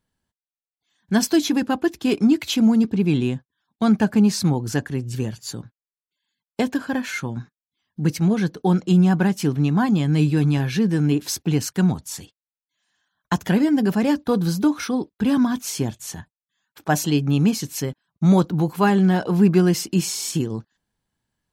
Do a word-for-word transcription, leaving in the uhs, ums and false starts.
Настойчивые попытки ни к чему не привели. Он так и не смог закрыть дверцу. Это хорошо. Быть может, он и не обратил внимания на ее неожиданный всплеск эмоций. Откровенно говоря, тот вздох шел прямо от сердца. В последние месяцы Мот буквально выбилась из сил.